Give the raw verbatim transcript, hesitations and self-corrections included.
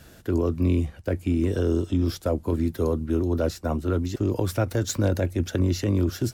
tygodni taki już całkowity odbiór uda się nam zrobić. Ostateczne takie przeniesienie już wszystkich